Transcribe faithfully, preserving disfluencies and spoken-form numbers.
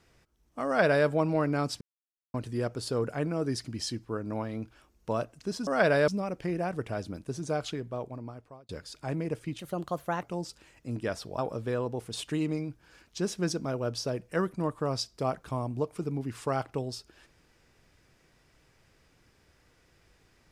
All right, I have one more announcement on to the episode. I know these can be super annoying, but this is all right. I have not a paid advertisement. This is actually about one of my projects. I made a feature film called Fractals, and guess what? Now available for streaming. Just visit my website, eric norcross dot com. Look for the movie Fractals.